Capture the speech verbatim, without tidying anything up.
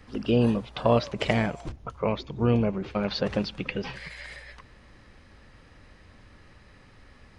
the game of toss the cat across the room every five seconds because